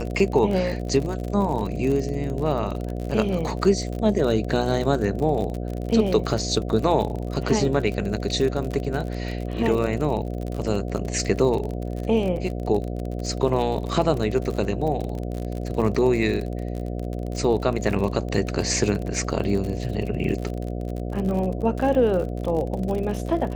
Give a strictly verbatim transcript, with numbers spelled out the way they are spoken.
結構ええ、自分の友人は、なんかええ、黒人まではいかないまでも、ちょっとええ、褐色の白はい、人までいかない、なんか中間的なはい、色合いの方だったんですけど、ええ、結構そこの肌の色とかでも、そこのどういう層かみたいなの分かったりとかするんですか、リオネジャネイロにいると。あの、わかると思います。ただ、